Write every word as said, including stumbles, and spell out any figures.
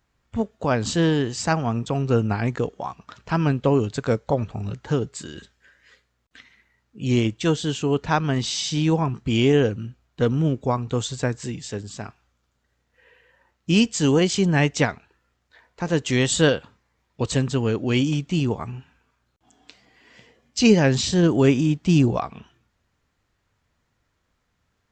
不管是三王中的哪一个王，他们都有这个共同的特质，也就是说他们希望别人的目光都是在自己身上。以紫微星来讲，他的角色我称之为唯一帝王。既然是唯一帝王，